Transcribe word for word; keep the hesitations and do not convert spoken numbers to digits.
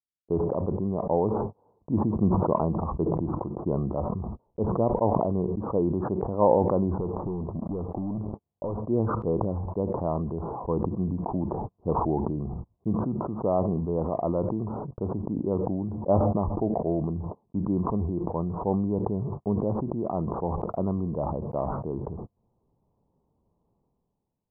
lässt aber Dinge aus, die sich nicht so einfach wegdiskutieren lassen. Es gab auch eine israelische Terrororganisation, die Irgun, aus der später der Kern des heutigen Likud hervorging. Hinzuzusagen wäre allerdings, dass sich die Irgun erst nach Pogromen wie dem von Hebron formierte und dass sie die Antwort einer Minderheit darstellte.